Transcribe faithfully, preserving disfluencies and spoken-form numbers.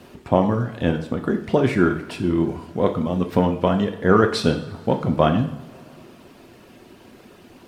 Palmer, and it's my great pleasure to welcome on the phone Vanya Erickson. Welcome, Vanya.